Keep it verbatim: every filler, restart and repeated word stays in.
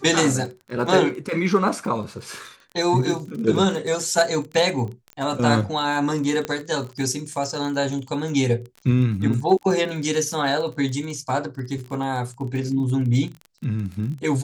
Beleza. Ah, ela mano, até, até mijou nas calças. Eu, eu, mano, eu, eu pego, ela tá ah. com a mangueira perto dela, porque eu sempre faço ela andar junto com a mangueira. Uhum. Eu vou correndo em direção a ela, eu perdi minha espada porque ficou, na, ficou preso no zumbi. Uhum. Eu vou